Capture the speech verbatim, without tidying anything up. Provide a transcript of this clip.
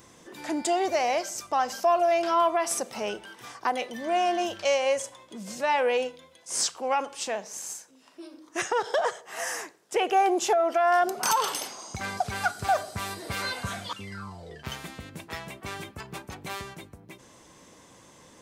You can do this by following our recipe, and it really is very scrumptious. Dig in, children. Oh.